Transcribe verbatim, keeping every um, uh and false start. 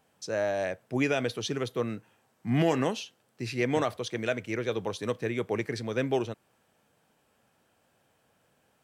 ε, που είδαμε στο Silverstone μόνος. Τη είχε μόνο αυτός και μιλάμε κυρίως για τον μπροστινό πτερίγιο, πολύ κρίσιμο, δεν μπορούσαν